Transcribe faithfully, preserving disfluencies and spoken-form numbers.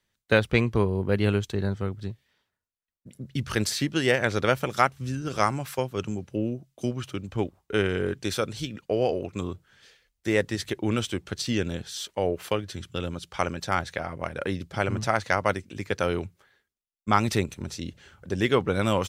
deres penge på, hvad de har lyst til i Dansk Folkeparti? I princippet, ja. Altså, der er i hvert fald ret vide rammer for, hvad du må bruge gruppestøtten på. Øh, det er sådan helt overordnet. Det er, at det skal understøtte partiernes og folketingsmedlemmers parlamentariske arbejde. Og i det parlamentariske arbejde ligger der jo mange ting, kan man sige. Og der ligger jo blandt andet også